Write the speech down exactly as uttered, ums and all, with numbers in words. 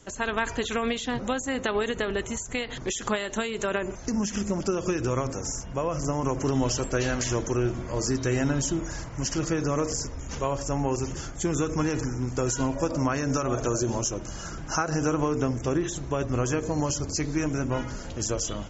سر وقت اجرا میشه. باز دوایر دولتی است که شکایت هایی دارن. این مشکل که متأ خود ادارات است. با وقت زمان راپور مارشال تعیین نمیشه، راپور آزی تعیین نمیشه، مشکل خود ادارات است. با وقت زمان وزارت چون وزارت مالیه توسعه اوقات معین داره به توزیع معاشات. هر اداره باید در تاریخ باید مراجعه کنه معاشات چک بیان بدن با اجرا شه.